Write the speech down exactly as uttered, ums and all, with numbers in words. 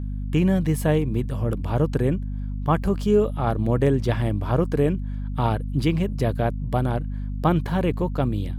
ᱴᱤᱱᱟ ᱫᱮᱥᱟᱭ ᱢᱤᱫᱦᱚᱲ ᱵᱷᱟᱨᱚᱛ ᱨᱮᱱ ᱯᱟᱴᱷᱚᱠᱤᱭᱟᱹ ᱟᱨ ᱢᱚᱰᱮᱞ ᱡᱟᱦᱟᱸᱭ ᱵᱷᱟᱨᱚᱛ ᱨᱮᱱ ᱟᱨ ᱡᱮᱜᱮᱫ ᱡᱟᱠᱟᱛ ᱵᱟᱱᱟᱨ ᱯᱟᱱᱛᱷᱟ ᱨᱮᱠᱚ ᱠᱟᱹᱢᱤᱭᱟ ᱾